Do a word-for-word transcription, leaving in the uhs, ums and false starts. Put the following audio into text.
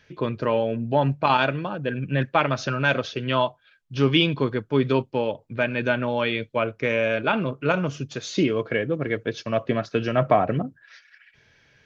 contro un buon Parma. Del, nel Parma, se non erro, segnò Giovinco, che poi dopo venne da noi qualche l'anno, l'anno successivo, credo, perché fece un'ottima stagione a Parma.